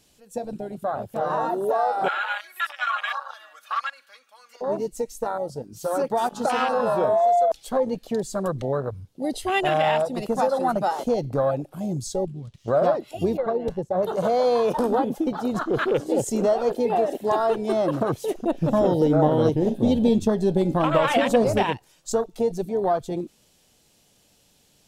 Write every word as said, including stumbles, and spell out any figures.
At seven thirty-five. I love that. We did six thousand. So six I brought you some trying to cure summer boredom. We're trying not to ask too many because questions. Because I don't want a kid going, I am so bored. Right. Now, we played with this. I had to, hey, what did you do? Did you see that? That came just flying in. Holy moly. You need to be in charge of the ping pong balls. Here's what I was thinking. So, kids, if you're watching,